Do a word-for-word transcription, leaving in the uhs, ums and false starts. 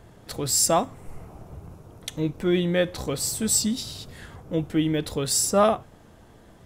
ça. On peut y mettre ceci. On peut y mettre ça.